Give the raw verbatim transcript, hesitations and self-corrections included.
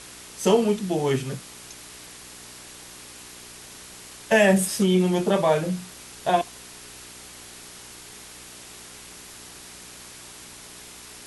são muito boas, né? É, sim, no meu trabalho. Ah,